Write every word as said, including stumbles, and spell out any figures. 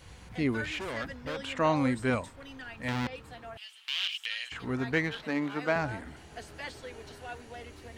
He was short, but strongly built, and his mustache were the biggest things about him. Especially, which is why we waited to